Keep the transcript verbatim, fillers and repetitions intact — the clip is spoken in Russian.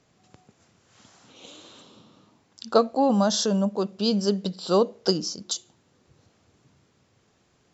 какую машину купить за пятьсот тысяч